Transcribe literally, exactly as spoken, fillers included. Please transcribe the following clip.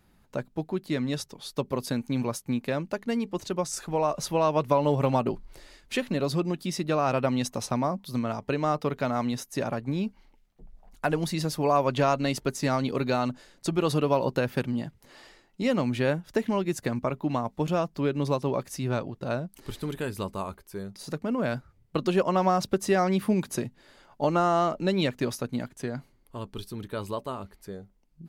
tak pokud je město stoprocentním vlastníkem, tak není potřeba schvola, svolávat valnou hromadu. Všechny rozhodnutí si dělá rada města sama, to znamená primátorka, náměstci a radní, a nemusí se svolávat žádný speciální orgán, co by rozhodoval o té firmě. Jenomže v technologickém parku má pořád tu jednu zlatou akcí V U T. Proč tomu říkáš zlatá akcie? To se tak jmenuje, protože ona má speciální funkci. Ona není jak ty ostatní akcie. Ale proč tomu říká zlatá akcie?